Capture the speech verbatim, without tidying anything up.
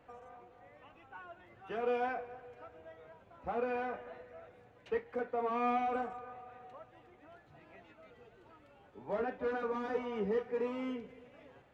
चर थर तिख तवार वणटण वाई हिकड़ी